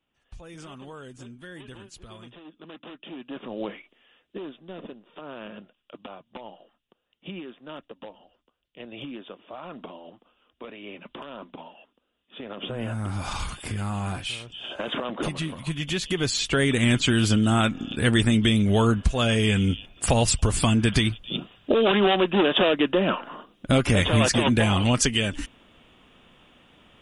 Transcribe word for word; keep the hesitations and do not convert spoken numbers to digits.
plays on words and very different spelling. Let me, let me put it to you a different way. There's nothing fine about Baum. He is not the Baum, and he is a fine Baum, but he ain't a prime Baum. See what I'm saying? Oh, gosh. That's where I'm coming could you, from. Could you just give us straight answers and not everything being wordplay and false profundity? Well, what do you want me to do? That's how I get down. Okay, he's getting down once again.